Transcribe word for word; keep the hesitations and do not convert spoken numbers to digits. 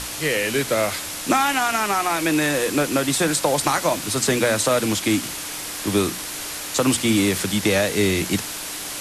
Alle, der... Nej, nej, nej, nej, nej, men øh, når, når de selv står og snakker om det, så tænker jeg, så er det måske, du ved, så er det måske, øh, fordi det er øh, et